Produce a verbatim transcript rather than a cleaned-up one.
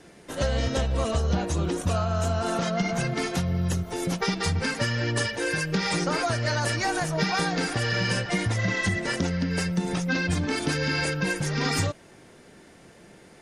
Se le podrá culpar. Solo el que la tiene, compadre.